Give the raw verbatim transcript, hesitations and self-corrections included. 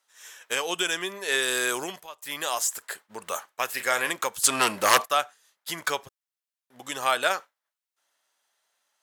E, o dönemin e, Rum patriğini astık burada. Patrikhanenin kapısının önünde. Hatta Kin kapı bugün hala